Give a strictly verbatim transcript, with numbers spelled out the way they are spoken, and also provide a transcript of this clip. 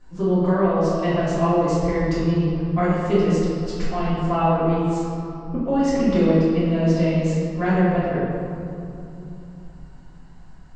Little girls, it has always appeared to me, are the fittest to twine flower wreaths, but boys could do it, in those days, rather better.